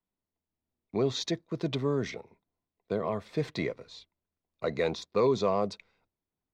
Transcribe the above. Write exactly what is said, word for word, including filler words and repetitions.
We'll stick with the diversion. There are fifty of us. Against those odds,